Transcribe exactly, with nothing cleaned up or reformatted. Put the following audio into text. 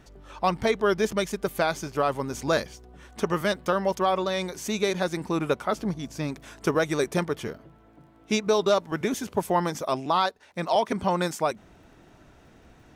On paper, this makes it the fastest drive on this list. To prevent thermal throttling, Seagate has included a custom heatsink to regulate temperature. Heat buildup reduces performance a lot, and all components like